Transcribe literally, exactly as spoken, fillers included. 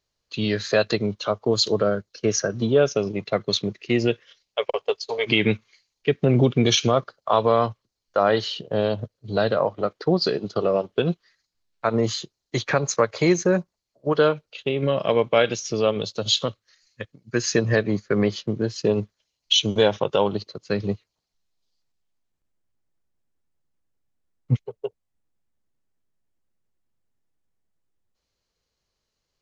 die fertigen Tacos oder Quesadillas, also die Tacos mit Käse, einfach dazugegeben. Gibt einen guten Geschmack, aber da ich äh, leider auch laktoseintolerant bin, kann ich, ich kann zwar Käse oder Creme, aber beides zusammen ist dann schon ein bisschen heavy für mich, ein bisschen schwer verdaulich tatsächlich.